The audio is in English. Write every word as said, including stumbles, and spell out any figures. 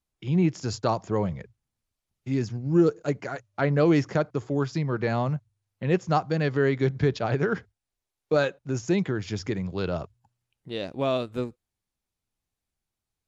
he needs to stop throwing it. He is really like, I, I know he's cut the four seamer down and it's not been a very good pitch either, but the sinker is just getting lit up. Yeah. Well, the,